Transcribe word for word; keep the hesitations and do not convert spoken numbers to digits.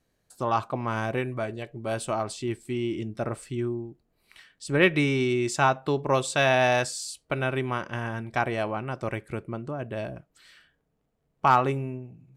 setelah kemarin banyak bahas soal C V, interview. Sebenarnya di satu proses penerimaan karyawan atau rekrutmen tuh ada paling